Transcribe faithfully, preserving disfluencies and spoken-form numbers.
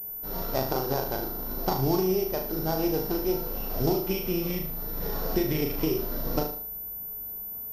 ऐसा मजा करना हूँ ये कैप्टन साहब ये दसन के हूँ की टीवी ते देख के